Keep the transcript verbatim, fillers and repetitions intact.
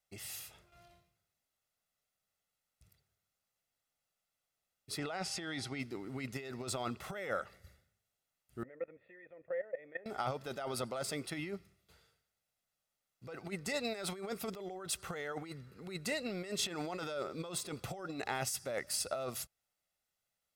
You see, last series we we did was on prayer. Remember the series on prayer? Amen. I hope that that was a blessing to you. But we didn't, as we went through the Lord's Prayer, we we didn't mention one of the most important aspects of